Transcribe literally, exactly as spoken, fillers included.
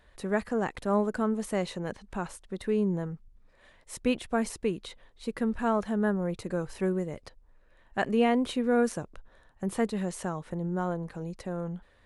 to recollect all the conversation that had passed between them. Speech by speech, she compelled her memory to go through with it. At the end she rose up, and said to herself in a melancholy tone,